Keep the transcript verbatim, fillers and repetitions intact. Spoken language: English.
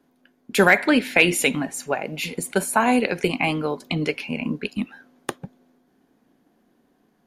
Directly facing this wedge is the side of the angled indicating beam.